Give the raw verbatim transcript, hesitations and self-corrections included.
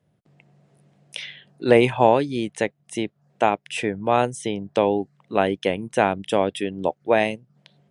你可以直接搭荃灣綫到荔景站再轉綠 van